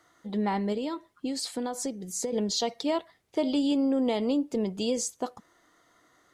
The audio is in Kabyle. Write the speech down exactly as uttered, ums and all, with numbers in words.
Muḥemmed Meɛmeri, Yusef Nasib d Salem Cakir, talliyin n unnerni n tmedyazt taqbaylit.